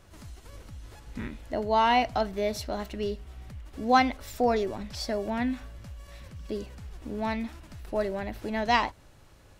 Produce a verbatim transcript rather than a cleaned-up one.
Hmm. The y of this will have to be one forty-one. So one be one forty-one if we know that.